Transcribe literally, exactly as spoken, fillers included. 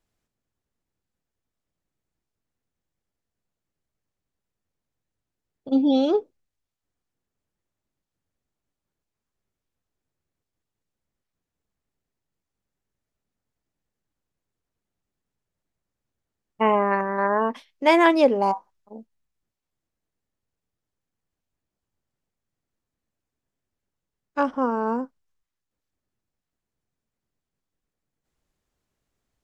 อือหืออ่าแน่นอนอยู่แล้วอ่าฮะ